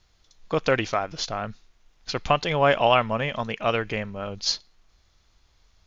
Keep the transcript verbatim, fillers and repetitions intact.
Go thirty-five this time. So we're punting away all our money on the other game modes.